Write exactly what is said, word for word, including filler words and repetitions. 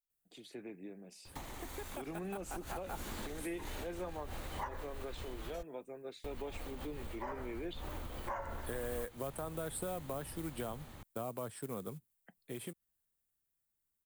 Kimse de diyemez. Durumun nasıl? Şimdi ne zaman vatandaş olacaksın? Vatandaşlığa başvurduğun durumun nedir? Ee, vatandaşlığa başvuracağım. Daha başvurmadım. Eşim